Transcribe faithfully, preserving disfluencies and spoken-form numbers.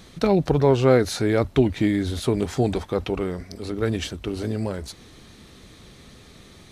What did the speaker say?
Да, продолжается и оттоки из инвестиционных фондов, которые заграничных, которые занимаются